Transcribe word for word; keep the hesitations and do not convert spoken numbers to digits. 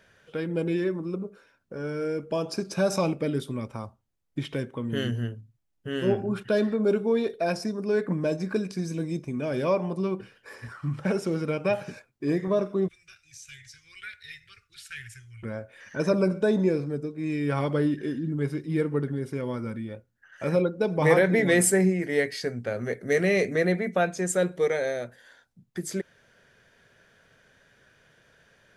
Time मैंने ये मतलब अ, पाँच से छह साल पहले सुना था इस टाइप का हम्म। म्यूजिक। हम्म। तो हम्म। उस टाइम पे मेरे को ये ऐसी मतलब एक मैजिकल चीज लगी थी ना यार, मतलब मैं सोच रहा था एक बार कोई बंदा इस साइड से बोल रहा है, एक बार उस साइड से बोल रहा है, ऐसा लगता ही नहीं है उसमें तो कि हाँ भाई इनमें से ईयरबड में से आवाज आ रही है, ऐसा लगता है बाहर मेरा भी से आवाज। वैसे ही रिएक्शन था। मैं, मैंने मैंने भी पाँच छह साल पुरा पिछले